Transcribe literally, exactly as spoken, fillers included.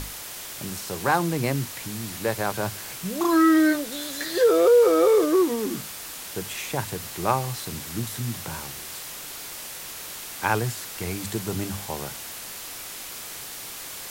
and the surrounding M Ps let out a that shattered glass and loosened boughs. Alice gazed at them in horror.